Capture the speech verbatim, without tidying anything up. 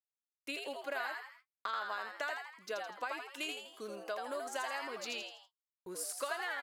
ती उपरांत आवांतांत जगपाइतली गुंतवणूक जाल्या म्हजी, हुस्को ना.